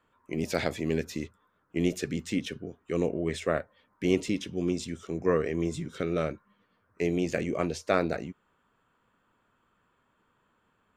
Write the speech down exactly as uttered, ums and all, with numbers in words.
You need to have humility. You need to be teachable. You're not always right. Being teachable means you can grow. It means you can learn. It means that you understand that you